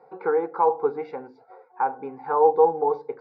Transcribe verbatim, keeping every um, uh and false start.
career cult positions have been held almost